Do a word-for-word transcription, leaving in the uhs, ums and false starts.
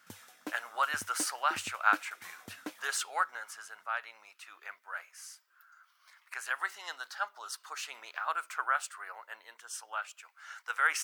And what is the celestial attribute this ordinance is inviting me to embrace? Because everything in the temple is pushing me out of terrestrial and into celestial. The very